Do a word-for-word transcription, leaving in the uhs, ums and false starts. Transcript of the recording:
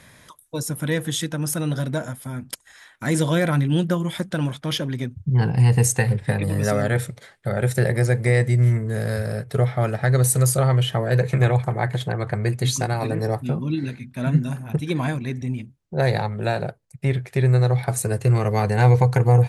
سفريه في الشتاء مثلا غردقه، فعايز اغير عن المود ده واروح حته انا ما رحتهاش قبل كده. لا هي تستاهل فعلا يعني، لو بسيطه. عرفت لو عرفت الأجازة الجاية دي إن- تروحها ولا حاجة. بس أنا الصراحة مش هوعدك إني أروحها معاك عشان أنا ما كملتش سنة كنت على إني لسه روحتها. اقول لك الكلام ده، هتيجي معايا ولا ايه الدنيا؟ لا يا عم، لا لا، كتير كتير إن أنا أروحها في سنتين ورا بعض يعني. أنا بفكر بقى أروح